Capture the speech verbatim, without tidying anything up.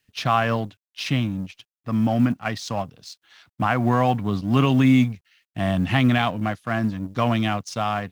child changed the moment I saw this. My world was Little League and hanging out with my friends and going outside.